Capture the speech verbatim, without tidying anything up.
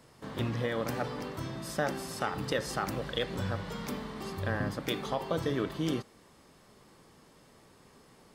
Intel นะครับ แซด สามเจ็ดสามหกเอฟ นะครับสปีดคล็อกก็จะอยู่ที่